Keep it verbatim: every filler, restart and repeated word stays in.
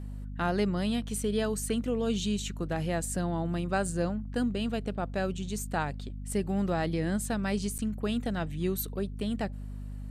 A Alemanha, que seria o centro logístico da reação a uma invasão, também vai ter papel de destaque. Segundo a aliança, mais de cinquenta navios, oitenta